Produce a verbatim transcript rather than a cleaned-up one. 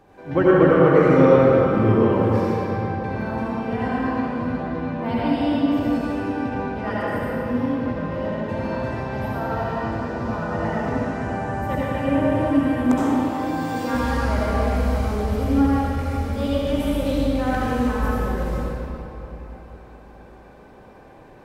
But, but, what is your view on this?